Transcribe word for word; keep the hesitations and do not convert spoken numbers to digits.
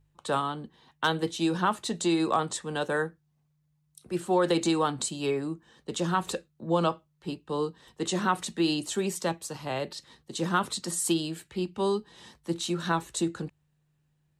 done and that you have to do unto another before they do unto you, that you have to one-up people, that you have to be three steps ahead, that you have to deceive people, that you have to control